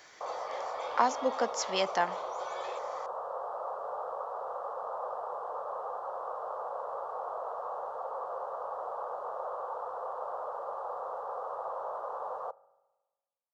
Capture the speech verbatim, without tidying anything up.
азбука цвета